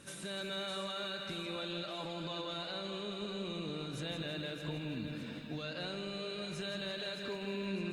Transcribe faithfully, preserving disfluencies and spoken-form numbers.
السماوات والأرض وأنزل لكم وأنزل لكم